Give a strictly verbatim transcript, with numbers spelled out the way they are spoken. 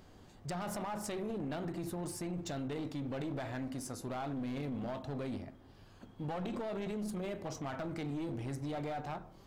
जहां समाज सेवी नंद किशोर सिंह चंदेल की बड़ी बहन की ससुराल में मौत हो गई है। बॉडी को अभी रिम्स में पोस्टमार्टम के लिए भेज दिया गया था।